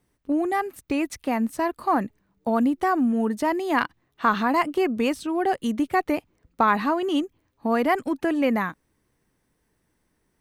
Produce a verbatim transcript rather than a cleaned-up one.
ᱯᱩᱱ ᱟᱱ stage cancer ᱠᱷᱚᱱ ᱚᱱᱤᱛᱟ ᱢᱩᱨᱡᱟᱱᱤᱭᱟᱜ ᱦᱟᱦᱟᱲᱟᱜ ᱜᱮ ᱵᱮᱥ ᱨᱩᱣᱟᱹᱲᱚᱜ ᱤᱫᱤ ᱠᱟᱛᱮ ᱯᱟᱲᱦᱟᱣ ᱤᱧᱤᱧ ᱦᱚᱭᱨᱟᱱ ᱩᱛᱟᱹᱨ ᱞᱮᱱᱟ ᱾